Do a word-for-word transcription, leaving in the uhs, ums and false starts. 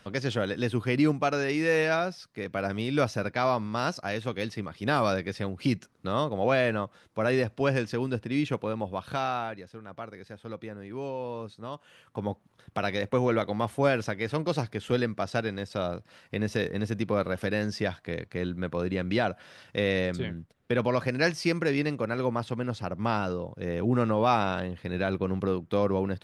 o qué sé yo, le, le sugerí un par de ideas que para mí lo acercaban más a eso que él se imaginaba de que sea un hit, ¿no? Como bueno, por ahí después del segundo estribillo podemos bajar y hacer una parte que sea solo piano y voz, ¿no? Como para que después vuelva con más fuerza, que son cosas que suelen pasar en, esa, en, ese, en ese tipo de referencias que, que él me podría enviar. Eh, sí. Pero por lo general siempre vienen con algo más o menos armado. Eh, uno no va en general con un productor o a un estudio